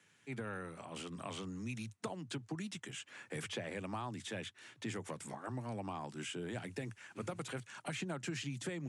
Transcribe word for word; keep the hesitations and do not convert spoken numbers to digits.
Als een, als een militante politicus heeft zij helemaal niet. Zij is, het is ook wat warmer allemaal. Dus uh, ja, ik denk wat dat betreft, als je nou tussen die twee moet